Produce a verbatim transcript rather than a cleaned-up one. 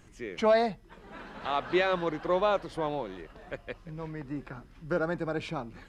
Sì. Cioè? Abbiamo ritrovato sua moglie. Non mi dica, veramente maresciallo.